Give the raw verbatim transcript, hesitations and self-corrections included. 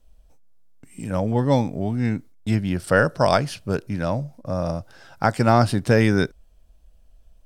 you know, we're going we're going to give you a fair price, but you know, uh, I can honestly tell you that